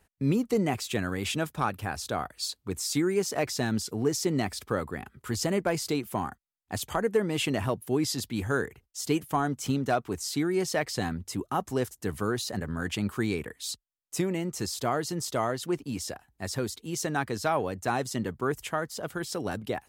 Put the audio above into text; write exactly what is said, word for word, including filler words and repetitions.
Meet the next generation of podcast stars with SiriusXM's Listen Next program, presented by State Farm. As part of their mission to help voices be heard, State Farm teamed up with SiriusXM to uplift diverse and emerging creators. Tune in to Stars and Stars with Issa, as host Issa Nakazawa dives into birth charts of her celeb guests.